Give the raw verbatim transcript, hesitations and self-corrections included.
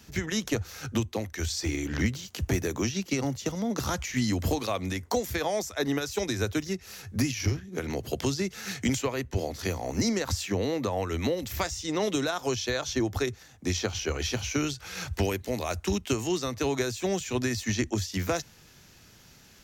public, d'autant que c'est ludique, pédagogique et entièrement gratuit. Au programme des conférences, animations, des ateliers, des jeux également proposés. Une soirée pour entrer en immersion dans le monde fascinant de la recherche et auprès des chercheurs et chercheuses pour répondre à toutes vos interrogations sur des sujets aussi vastes